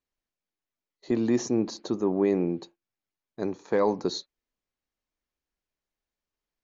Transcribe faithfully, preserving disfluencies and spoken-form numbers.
He listened to the wind and felt the